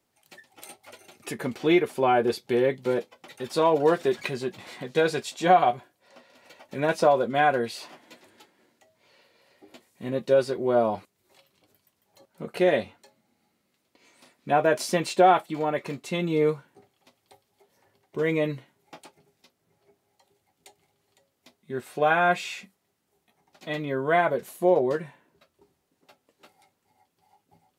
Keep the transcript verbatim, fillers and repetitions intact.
to complete a fly this big, but it's all worth it because it, it does its job. And that's all that matters. And it does it well. Okay. Now that's cinched off, you want to continue bringing your flash and your rabbit forward.